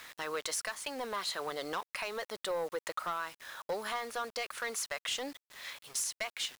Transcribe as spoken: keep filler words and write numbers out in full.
They were discussing the matter when a knock came at the door with the cry, "All hands on deck for inspection." Inspection?